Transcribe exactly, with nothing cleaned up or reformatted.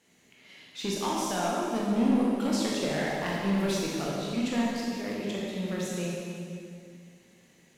She's also the new cluster chair at University College Utrecht, here at Utrecht University.